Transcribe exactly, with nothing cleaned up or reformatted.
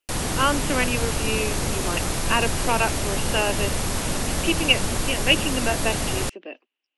answer any reviews, you might add a product or a service, keeping it, you know, making the best use of it.